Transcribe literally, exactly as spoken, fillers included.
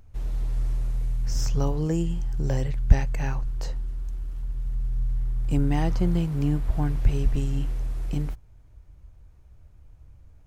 Slowly let it back out. Imagine a newborn baby in